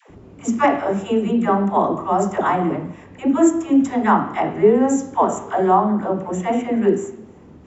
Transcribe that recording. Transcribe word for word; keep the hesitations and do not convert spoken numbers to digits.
Despite a heavy downpour across the island, people still turned up at various spots along the procession routes.